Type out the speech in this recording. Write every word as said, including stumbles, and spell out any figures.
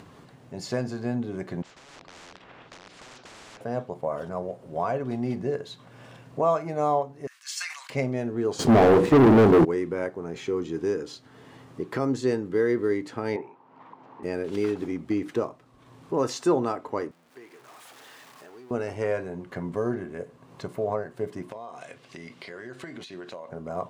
and sends it into the con amplifier. Now, why do we need this? Well, you know, it, the signal came in real small. If you remember way back when I showed you this, it comes in very, very tiny, and it needed to be beefed up. Well, it's still not quite big enough, and we went ahead and converted it to four hundred fifty-five, the carrier frequency we're talking about,